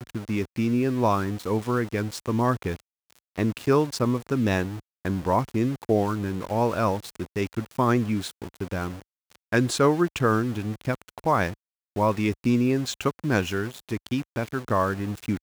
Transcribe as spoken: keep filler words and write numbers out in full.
to the Athenian lines over against the market, and killed some of the men, and brought in corn and all else that they could find useful to them, and so returned and kept quiet, while the Athenians took measures to keep better guard in future.